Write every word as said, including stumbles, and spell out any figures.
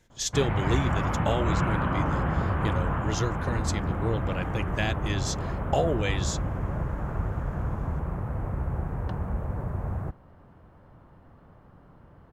still believe that it's always going to be the, you know, reserve currency of the world, but I think that is always